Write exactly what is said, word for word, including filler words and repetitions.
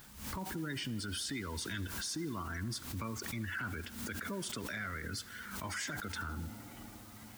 Populations of seals and sea lions both inhabit the coastal areas of Shakotan.